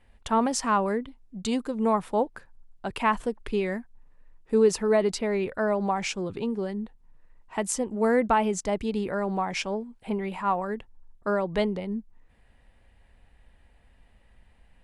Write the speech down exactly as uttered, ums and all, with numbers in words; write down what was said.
Thomas Howard, Duke of Norfolk, a Catholic peer, who is hereditary Earl Marshal of England, had sent word by his deputy Earl Marshal, Henry Howard, Earl Bendon,